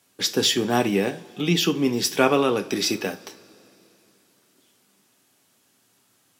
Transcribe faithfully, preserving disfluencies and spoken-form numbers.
Estacionària li subministrava l'electricitat.